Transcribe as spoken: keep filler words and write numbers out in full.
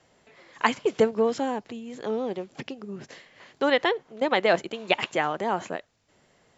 I think it's damn gross ah please !ugh! damn freaking gross no that time then my dad was eating Ya-Jiao then I was like